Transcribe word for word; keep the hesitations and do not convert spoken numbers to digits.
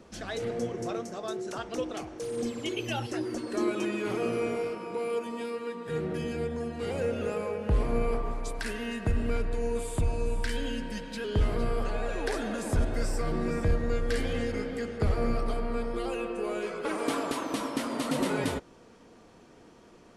Shahid Kapoor, Varun Dhawan, Siddharth Malhotra, Hrithik Roshan.